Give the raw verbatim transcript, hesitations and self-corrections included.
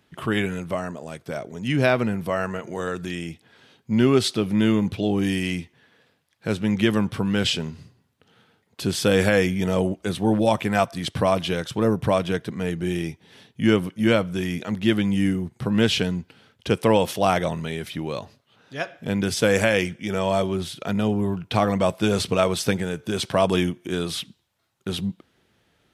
create an environment like that. When you have an environment where the newest of new employee has been given permission to say, hey, you know, as we're walking out these projects, whatever project it may be, you have you have the I'm giving you permission to throw a flag on me, if you will. Yep. And to say, hey, you know, I was I know we were talking about this, but I was thinking that this probably is is